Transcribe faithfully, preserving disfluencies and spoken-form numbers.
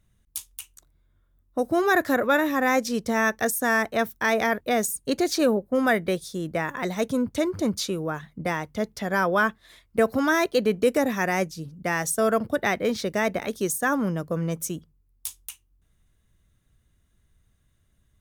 Hukumar Karɓar Haraji ta Ƙasa F I R S ita ce hukumar da ke da alhakin tantancewa da tattarawa da kuma ƙididdigar haraji da sauran kuɗaɗen shiga da ake samu na gwamnati.